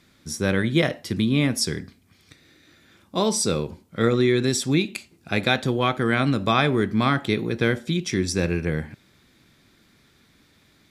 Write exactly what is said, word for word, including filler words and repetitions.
that are yet to be answered. Also, earlier this week, I got to walk around the Byward Market with our features editor.